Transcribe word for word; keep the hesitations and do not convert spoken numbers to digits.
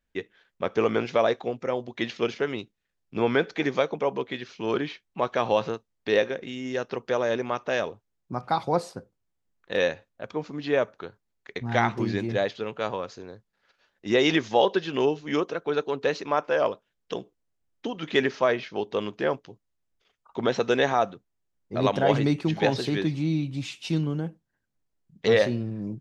mas pelo menos vai lá e compra um buquê de flores pra mim. No momento que ele vai comprar o buquê de flores, uma carroça pega e atropela ela e mata ela. Uma carroça? É, é porque é um filme de época. É Ah, carros, entre entendi. aspas, eram carroças, né? E aí ele volta de novo e outra coisa acontece e mata ela. Então, tudo que ele faz voltando no tempo começa dando errado. Ele Ela traz morre meio que um diversas conceito vezes. de destino, né? É, Assim,